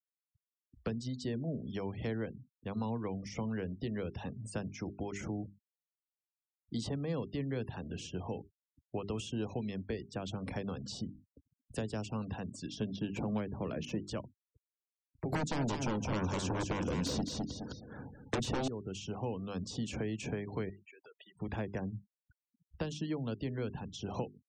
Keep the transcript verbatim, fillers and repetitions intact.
本集节目由 Heron 羊毛绒双人电热毯赞助播出。以前没有电热毯的时候，我都是厚棉被加上开暖气，再加上毯子甚至穿外套来睡觉。不过这样的状况还是会被冷起，而且有的时候暖气吹一吹会觉得皮肤太干。但是用了电热毯之后，